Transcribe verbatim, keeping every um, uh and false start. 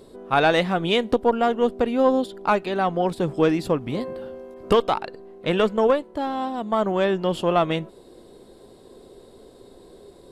Al alejamiento por largos periodos, aquel amor se fue disolviendo. Total, en los noventa Manuel no solamente